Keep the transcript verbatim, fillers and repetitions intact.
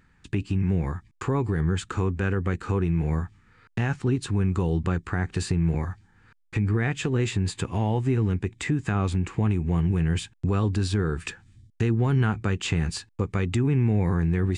speaking more. Programmers code better by coding more. Athletes win gold by practicing more. Congratulations to all the Olympic two thousand twenty-one winners, well deserved. They won not by chance, but by doing more in their